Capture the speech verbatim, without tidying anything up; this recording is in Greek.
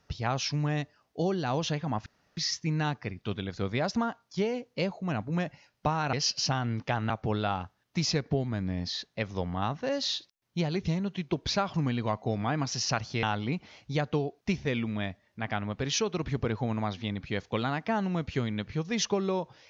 πιάσουμε όλα όσα είχαμε αφήσει στην άκρη το τελευταίο διάστημα και έχουμε να πούμε πάρα σαν κανά πολλά τις επόμενες εβδομάδες. Η αλήθεια είναι ότι το ψάχνουμε λίγο ακόμα, είμαστε στις αρχές για το τι θέλουμε να κάνουμε περισσότερο, ποιο περιεχόμενο μας βγαίνει πιο εύκολα να κάνουμε, ποιο είναι πιο δύσκολο.